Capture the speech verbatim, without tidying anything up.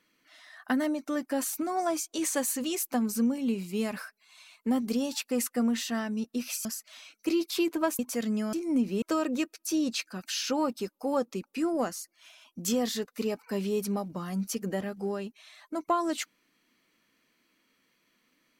Она метлы коснулась, и со свистом взмыли вверх. Над речкой с камышами их снес, кричит вас ветер нёс. Сильный ветер, в торге птичка, в шоке кот и пес. Держит крепко ведьма бантик дорогой, но палочку